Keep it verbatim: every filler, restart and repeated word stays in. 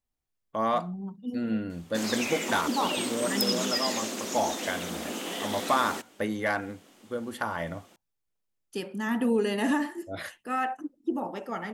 เพราะอ๋ออือืมมเป็นเป็นพวกดาบที่บอกม้วนม้วนแล้วก็เอามาประกอบกันเนี่ยเอามาฟาดตีกันเพื่อนผู้ชายเนาะ เจ็บหน้าดูเลยนะคะก็ที่บอกไว้ก่อนหน้า